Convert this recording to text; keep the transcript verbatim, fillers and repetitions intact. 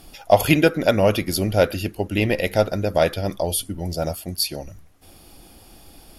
Auch hinderten erneute gesundheitliche Probleme Eckert an der weiteren Ausübung seiner Funktionen.